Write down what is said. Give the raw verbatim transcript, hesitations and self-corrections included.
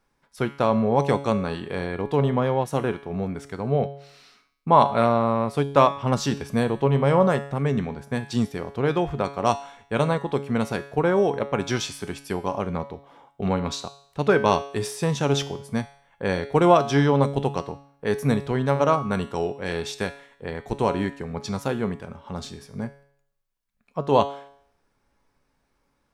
そういったもうわけわかんない、えー、路頭に迷わされると思うんですけども、まあ、あそういった話ですね。路頭に迷わないためにもですね、人生はトレードオフだからやらないことを決めなさい。これをやっぱり重視する必要があるなと思いました。例えばエッセンシャル思考ですね。えー、これは重要なことかと、えー、常に問いながら何かを、えー、して、えー、断る勇気を持ちなさいよみたいな話ですよね。あとは